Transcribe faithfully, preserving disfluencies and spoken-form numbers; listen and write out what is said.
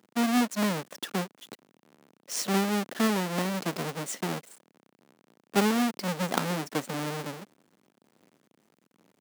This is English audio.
Conrad's mouth twitched. Slow colour mounted in his face. The light in his eyes was lambent.